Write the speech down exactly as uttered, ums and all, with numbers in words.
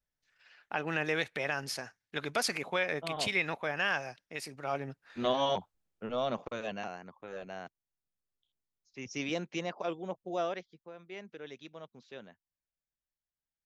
alguna leve esperanza. Lo que pasa es que, juega, que No, Chile no juega nada, es el problema. no, no, no juega nada, no juega nada. Sí, si bien tiene ju- algunos jugadores que juegan bien, pero el equipo no funciona.